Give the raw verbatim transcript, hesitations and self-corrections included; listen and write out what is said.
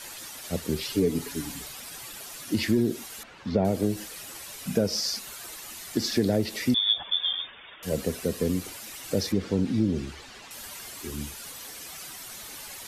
hat mich hergetrieben. Ich will sagen, dass es vielleicht viel, Herr Doktor Dent, dass wir von Ihnen, dem